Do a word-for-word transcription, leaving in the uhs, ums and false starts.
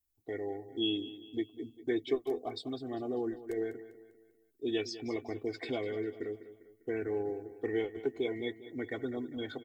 pero y de de hecho, hace una semana la volví a ver, y ya es como la cuarta vez que la veo, yo creo. Pero pero fíjate que a mí me me queda pensando me deja